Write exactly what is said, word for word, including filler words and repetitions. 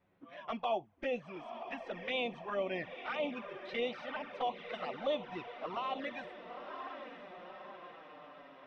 I'm about business. This a man's world, and I ain't with the kid shit. I'm talking because I lived it. A lot of niggas